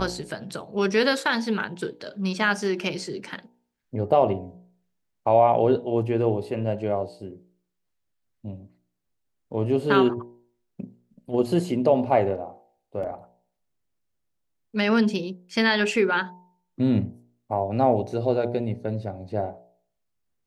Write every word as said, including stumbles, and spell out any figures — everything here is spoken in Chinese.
二十分钟，我觉得算是蛮准的，你下次可以试试看。有道理。好啊，我我觉得我现在就要试。嗯，我就是我是行动派的啦，对啊。没问题，现在就去吧。嗯，好，那我之后再跟你分享一下